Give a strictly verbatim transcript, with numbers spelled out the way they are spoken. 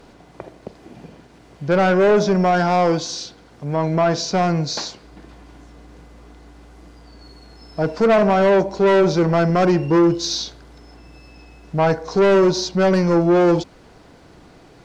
Then I rose in my house among my sons. I put on my old clothes and my muddy boots, my clothes smelling of wolves.